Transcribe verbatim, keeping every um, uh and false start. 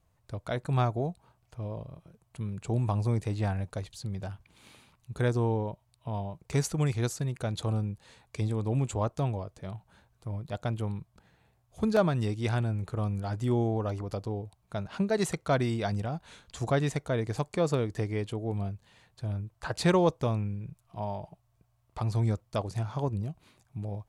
더 깔끔하고 더 좀 좋은 방송이 되지 않을까 싶습니다. 그래도 어, 게스트분이 계셨으니까 저는 개인적으로 너무 좋았던 것 같아요. 또 약간 좀 혼자만 얘기하는 그런 라디오라기보다도 약간 한 가지 색깔이 아니라 두 가지 색깔이 이렇게 섞여서 되게 조금은 저는 다채로웠던 어, 방송이었다고 생각하거든요. 뭐